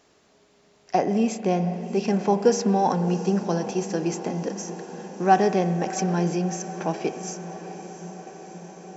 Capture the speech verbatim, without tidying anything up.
At least then, they can focus more on meeting quality service standards, rather than maximizing profits.